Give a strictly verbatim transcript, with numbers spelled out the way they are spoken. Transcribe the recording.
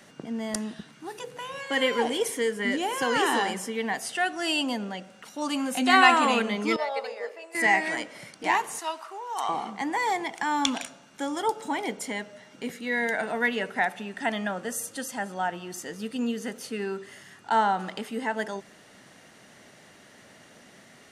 And then, look at that. But it releases it yeah. so easily, so you're not struggling and like holding this and down. You're not getting and you're not getting your fingers. Exactly. Yeah. That's so cool. And then um, the little pointed tip, if you're already a crafter, you kind of know this just has a lot of uses. You can use it to, um, if you have like a